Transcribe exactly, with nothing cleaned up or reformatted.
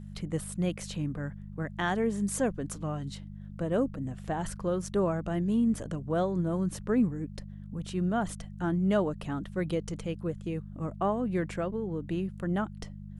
to the snake's chamber, where adders and serpents lodge, but open the fast-closed door by means of the well-known spring root, which you must on no account forget to take with you, or all your trouble will be for naught.